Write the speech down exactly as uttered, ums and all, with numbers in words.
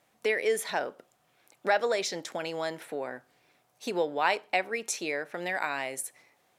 There is hope. Revelation twenty-one four. He will wipe every tear from their eyes.